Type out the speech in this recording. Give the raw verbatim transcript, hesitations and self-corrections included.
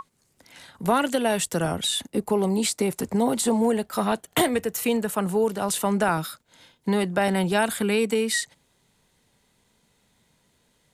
Waarde luisteraars, uw columnist heeft het nooit zo moeilijk gehad met het vinden van woorden als vandaag. Nu het bijna een jaar geleden is